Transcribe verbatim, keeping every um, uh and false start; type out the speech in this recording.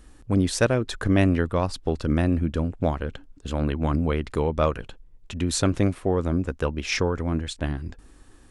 When you set out to commend your gospel to men who don't want it, there's only one way to go about it: to do something for them that they'll be sure to understand.